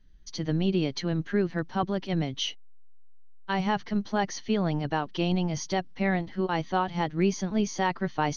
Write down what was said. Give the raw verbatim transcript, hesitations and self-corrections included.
to the media to improve her public image. I have complex feeling about gaining a step-parent who I thought had recently sacrificed